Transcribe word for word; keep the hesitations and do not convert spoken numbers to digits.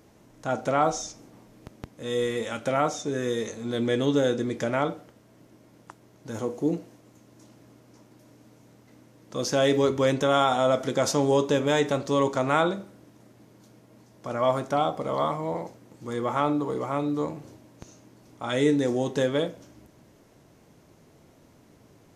está atrás, eh, atrás eh, en el menú de, de mi canal de Roku. Entonces ahí voy, voy a entrar a la aplicación Wow T V, ahí están todos los canales. Para abajo está, para abajo, voy bajando, voy bajando. Ahí en de Wow T V.